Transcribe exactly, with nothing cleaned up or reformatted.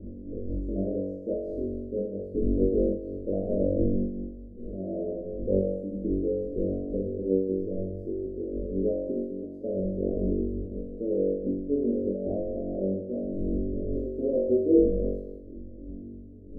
najviac času, ten svoj pozor práve do feedu proste na toľkovej sociálnych sietí, to je negatívne, sú stále ďalej, to je úplne, že alfa a omega, pretože tvoja pozornosť